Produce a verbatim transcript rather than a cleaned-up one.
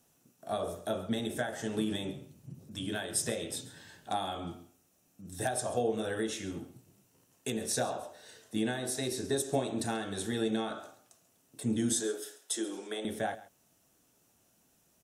of, of manufacturing leaving the United States, um, that's a whole nother issue in itself. The United States at this point in time is really not conducive to manufacturing